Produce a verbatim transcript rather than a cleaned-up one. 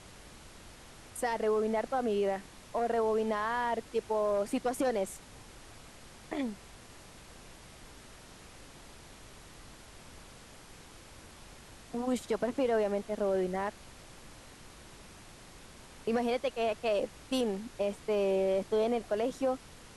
O sea, rebobinar toda mi vida. O rebobinar, tipo, situaciones. Uy, yo prefiero obviamente rebobinar. Imagínate que, que, fin, este, estoy en el colegio